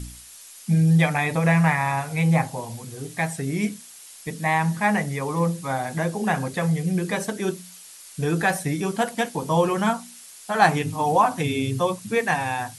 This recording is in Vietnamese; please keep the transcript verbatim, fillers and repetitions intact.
Ừ, dạo này tôi đang là nghe nhạc của một nữ ca sĩ Việt Nam khá là nhiều luôn, và đây cũng là một trong những nữ ca sĩ yêu nữ ca sĩ yêu thích nhất của tôi luôn á, đó là Hiền Hồ á. Thì tôi không biết là